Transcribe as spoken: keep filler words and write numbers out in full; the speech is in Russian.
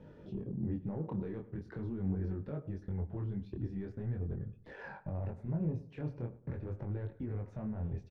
Ведь наука дает предсказуемый результат, если мы пользуемся известными методами. Рациональность часто противоставляют иррациональности.